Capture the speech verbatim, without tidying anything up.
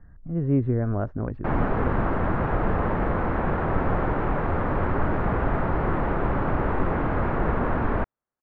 It is easier and less noisy.